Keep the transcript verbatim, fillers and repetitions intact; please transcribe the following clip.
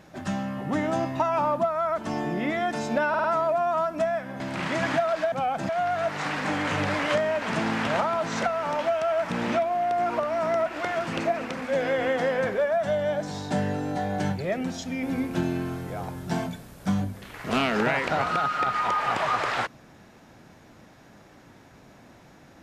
Willpower, it's now or never. Give your love to me and I'll shower your heart with tenderness in sleep. Yeah. All right.